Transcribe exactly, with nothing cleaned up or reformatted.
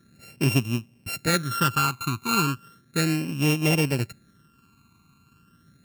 If you spread yourself out too thin, then you're not able to